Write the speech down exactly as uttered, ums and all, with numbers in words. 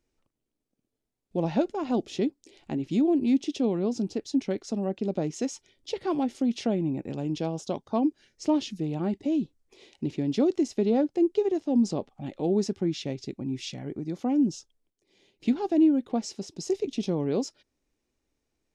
Well, I hope that helps you, and if you want new tutorials and tips and tricks on a regular basis, check out my free training at elaine giles dot com slash V I P. And if you enjoyed this video, then give it a thumbs up, and I always appreciate it when you share it with your friends. If you have any requests for specific tutorials,